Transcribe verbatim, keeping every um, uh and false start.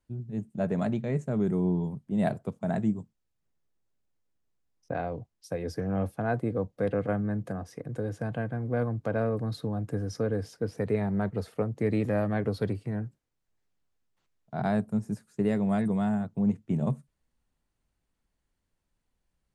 es la temática esa, pero tiene hartos fanáticos. O sea, o sea, yo soy uno de los fanáticos, pero realmente no siento que sea la gran wea comparado con sus antecesores, que serían Macross Frontier y la Macross original. Ah, entonces sería como algo más, como un spin-off.